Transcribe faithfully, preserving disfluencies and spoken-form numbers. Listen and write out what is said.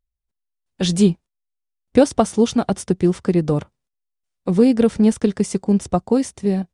«Жди». Пес послушно отступил в коридор. Выиграв несколько секунд спокойствия,